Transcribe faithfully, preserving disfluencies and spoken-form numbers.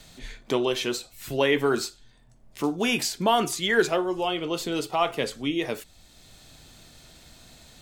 delicious flavors. For weeks, months, years, however long you've been listening to this podcast, we have